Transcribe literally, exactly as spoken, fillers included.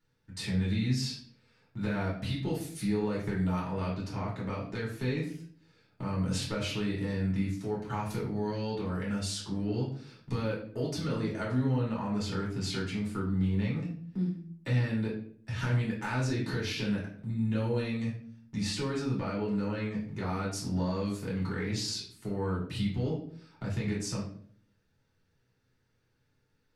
opportunities that people feel like they're not allowed to talk about their faith, um, especially in the for-profit world or in a school. But ultimately, everyone on this earth is searching for meaning. Mm. And I mean, as a Christian, knowing the stories of the Bible, knowing God's love and grace for people, I think it's something